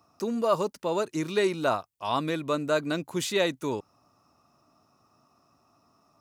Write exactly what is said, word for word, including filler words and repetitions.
ತುಂಬಾ ಹೊತ್ ಪವರ್ ಇರ್ಲೇ ಇಲ್ಲ, ಆಮೇಲ್ ಬಂದಾಗ್ ನಂಗ್ ಖುಷಿ ಆಯ್ತು.